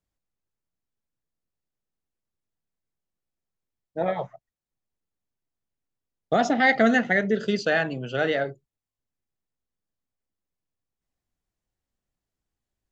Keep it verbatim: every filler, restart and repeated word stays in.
اه، واحسن حاجه كمان إن الحاجات دي رخيصه، يعني مش غاليه قوي.